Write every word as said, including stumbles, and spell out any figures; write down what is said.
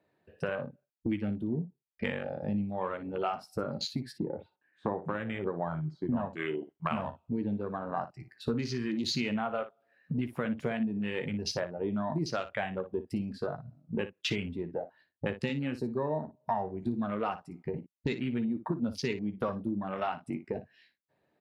that uh, we don't do uh, anymore in the last uh, six years. So for any of the ones, you no, don't do manual? No, we don't do manual. So this is, you see, another different trend in the in the cellar. You know, these are kind of the things uh, that changed. Uh, ten years ago, oh, we do malolactic. Even you could not say we don't do malolactic.